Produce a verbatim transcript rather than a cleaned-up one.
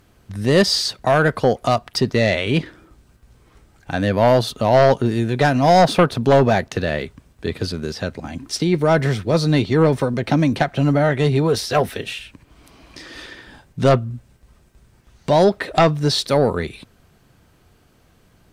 this article up today, and they've all, all they've gotten all sorts of blowback today because of this headline. Steve Rogers wasn't a hero for becoming Captain America. He was selfish. The bulk of the story